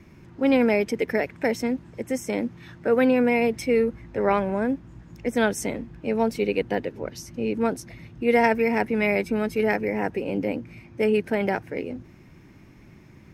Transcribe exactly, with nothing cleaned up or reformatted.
When you're married to the correct person, it's a sin. But when you're married to the wrong one, it's not a sin. He wants you to get that divorce. He wants you to have your happy marriage. He wants you to have your happy ending that he planned out for you.